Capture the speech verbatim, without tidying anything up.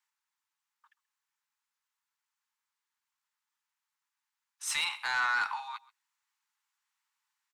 Sí, ah,